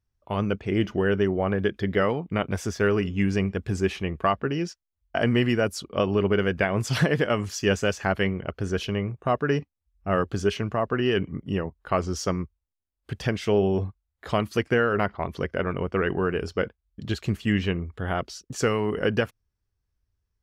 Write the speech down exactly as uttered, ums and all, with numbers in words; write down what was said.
on the page where they wanted it to go, not necessarily using the positioning properties. And maybe that's a little bit of a downside of C S S having a positioning property or a position property. It, you know, causes some potential conflict there, or not conflict, I don't know what the right word is, but just confusion perhaps. So uh, definitely